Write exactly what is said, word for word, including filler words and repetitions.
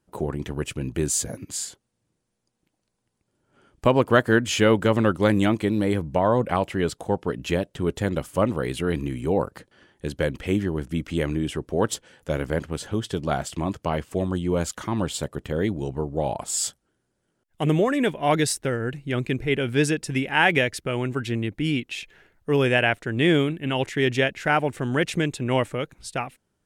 according to Richmond BizSense. Public records show Governor Glenn Youngkin may have borrowed Altria's corporate jet to attend a fundraiser in New York. As Ben Paviour with V P M News reports, that event was hosted last month by former U S Commerce Secretary Wilbur Ross. On the morning of August third, Youngkin paid a visit to the Ag Expo in Virginia Beach. Early that afternoon, an Altria jet traveled from Richmond to Norfolk, stopped